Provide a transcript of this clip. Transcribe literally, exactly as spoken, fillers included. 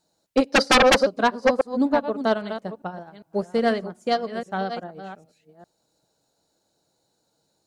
Estos sordos o trasgos nunca cortaron esta espada, pues era demasiado pesada para ellos.